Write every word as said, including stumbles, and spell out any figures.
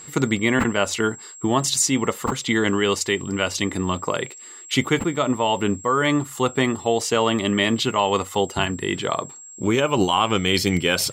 For the beginner investor who wants to see what a first year in real estate investing can look like, she quickly got involved in burring, flipping, wholesaling, and managed it all with a full-time day job. We have a lot of amazing guests